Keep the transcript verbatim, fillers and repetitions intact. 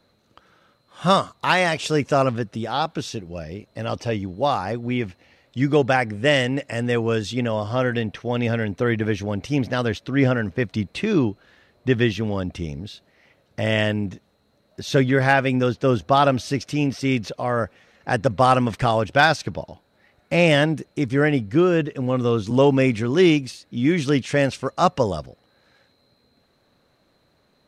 Huh. I actually thought of it the opposite way, and I'll tell you why. We have, you go back then, and there was, you know, one hundred twenty, one hundred thirty Division I teams. Now there's three hundred fifty-two Division I teams. And so you're having those those bottom sixteen seeds are at the bottom of college basketball. And if you're any good in one of those low major leagues, you usually transfer up a level.